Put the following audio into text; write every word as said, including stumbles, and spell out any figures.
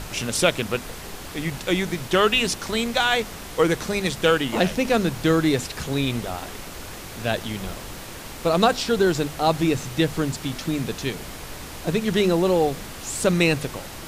in a second, but are you are you the dirtiest clean guy or the cleanest dirty guy? I think I'm the dirtiest clean guy that you know. But I'm not sure there's an obvious difference between the two. I think you're being a little semantical.